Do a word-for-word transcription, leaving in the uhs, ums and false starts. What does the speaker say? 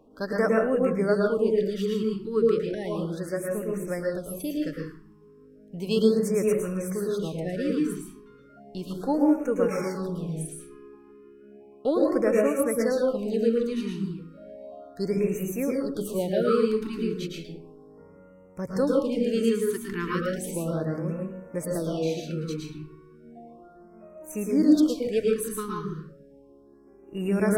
Когда обе белокурые княжны, обе Али уже заснули в своих постельках, двери в детскую неслышно отворились, и в комнату вошел князь. Он подошел сначала к камневой княжне, перекрестил и поцеловал ее по привычке. Потом приблизился к кроватке своей родной, настоящей дочери. Сибирочка крепко спала. Ее